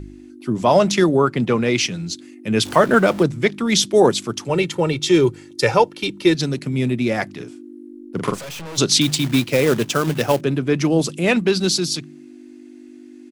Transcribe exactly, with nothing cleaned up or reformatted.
through volunteer work and donations, and has partnered up with Victory Sports for twenty twenty-two to help keep kids in the community active. The professionals at C T B K are determined to help individuals and businesses succeed.